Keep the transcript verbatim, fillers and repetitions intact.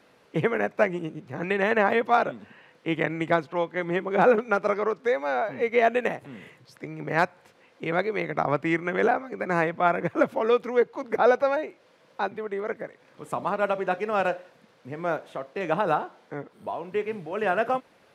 එහෙම නැත්තම් යන්නේ නැහැ නේ ආයේ පාර. ඒ කියන්නේ නිකන් ස්ට්‍රෝක් එක මෙහෙම ගහලා නතර කරොත් එහෙම ඒක යන්නේ නැහැ. ඉතින් මෙයාත් ඒ වගේ මේකට අවතීර්ණ වෙලා මම හිතන්නේ ආයේ පාර ගහලා ෆලෝ ත්‍රූ එකකුත් ගහලා තමයි අන්තිමට ඉවර කරේ. සමහරවිට අපි දකිනවා අර මෙහෙම ෂොට් එක ගහලා බවුන්ඩරි එකෙන් බෝලේ යනකම්